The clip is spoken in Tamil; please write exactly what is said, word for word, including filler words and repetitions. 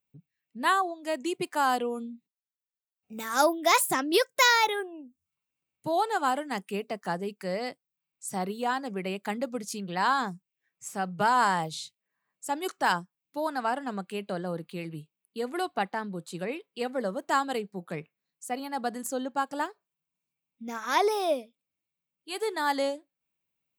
நான் உங்க தீபிகா அருண். நான் உங்க சம்யுக்தா அருண். போன வாரம் நான் கேட்ட கதைக்கு சரியான விடைய கண்டுபிடிச்சீங்களா? சபாஷ். சம்யுக்தா, போன வாரம் நம்ம கேட்டோம்ல ஒரு கேள்வி, எவ்வளவு பட்டாம்பூச்சிகள் எவ்வளவு தாமரை பூக்கள்? சரியான பதில் சொல்லு பார்க்கலாம். நாலு. எது நாலு?